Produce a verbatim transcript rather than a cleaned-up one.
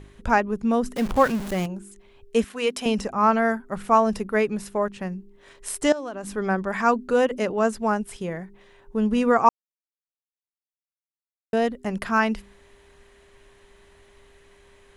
Occupied with most important things, if we attain to honor or fall into great misfortune, still let us remember how good it was once here, when we were all good and kind.